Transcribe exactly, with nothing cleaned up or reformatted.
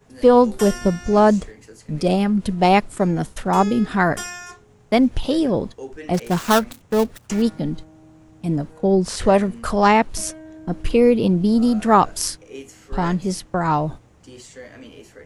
filled with the blood dammed back from the throbbing heart, then paled as the heart stroke weakened, and the cold sweat of collapse appeared in beady drops upon his brow.